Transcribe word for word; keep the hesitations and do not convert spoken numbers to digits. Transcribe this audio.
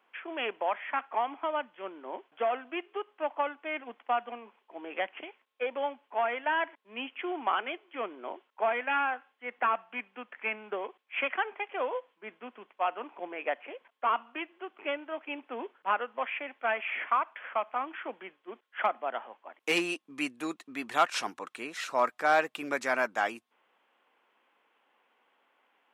মৌসুমে বর্ষা কম হওয়ার জন্য জলবিদ্যুৎ প্রকল্পের উৎপাদন কমে গেছে এবং কয়লার নিচু মানের জন্য কয়লা যে তাপবিদ্যুৎ কেন্দ্র সেখান থেকেও বিদ্যুৎ উৎপাদন কমে গেছে। তাপবিদ্যুৎ কেন্দ্র কিন্তু ভারতবর্ষের প্রায় ষাট শতাংশ বিদ্যুৎ সরবরাহ করে। এই বিদ্যুৎ বিভ্রাট সম্পর্কে সরকার কিংবা যারা দায়ী